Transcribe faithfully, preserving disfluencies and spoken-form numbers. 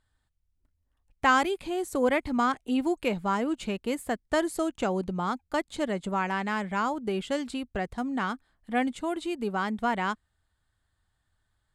તારીખે સોરઠમાં એવું કહેવાયું છે કે સત્તરસો ચૌદમાં કચ્છ રજવાડાના રાવ દેશલજી પ્રથમના રણછોડજી દિવાન દ્વારા